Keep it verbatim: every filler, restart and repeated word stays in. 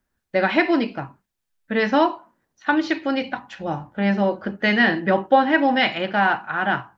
내가 해보니까. 그래서 삼십 분이 딱 좋아. 그래서 그때는 몇 번 해보면 애가 알아.